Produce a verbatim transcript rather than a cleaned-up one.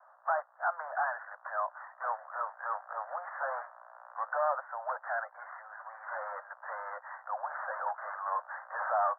like, I mean, honestly, Pimp, if, if, if, if we say, regardless of what kind of issues we've had in the past, if we say, okay, look, it's our